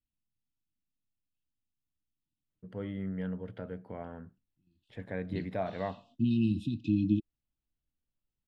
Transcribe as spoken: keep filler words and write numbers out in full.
Poi mi hanno portato ecco, a cercare di evitare, va? Mm, infatti